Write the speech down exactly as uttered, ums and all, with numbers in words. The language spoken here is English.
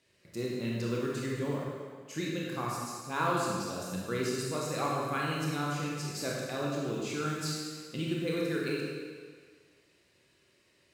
and delivered to your door. Treatment costs thousands less than braces, plus they offer financing options, accept eligible insurance, and you can pay with your